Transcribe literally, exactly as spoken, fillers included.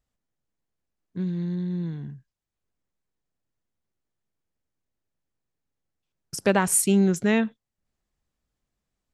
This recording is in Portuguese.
Hum, os pedacinhos, né?